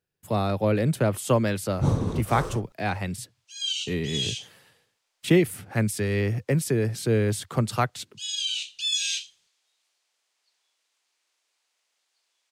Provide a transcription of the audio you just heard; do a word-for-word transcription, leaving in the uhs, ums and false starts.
fra Royal Antwerp, som altså de facto er hans øh, chef, hans øh, ansættelseskontrakt.